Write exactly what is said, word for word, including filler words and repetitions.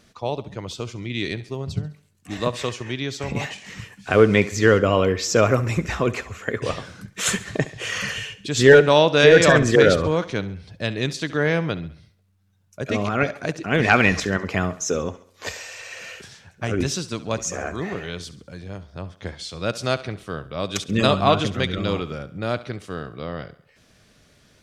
call to become a social media influencer? You love social media so much? I would make zero dollars, so I don't think that would go very well. Just zero, spend all day on Facebook and, and Instagram, and I think oh, I, don't, I, I, I don't even have an Instagram account, so I, this is the what the rumor is. Yeah, okay, so that's not confirmed. I'll just no, no, I'll just confirmed. make a note of that. Not confirmed. All right.